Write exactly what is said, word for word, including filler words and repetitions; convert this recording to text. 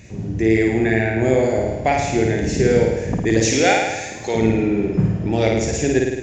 de un nuevo espacio en el Liceo de la Ciudad, con modernización de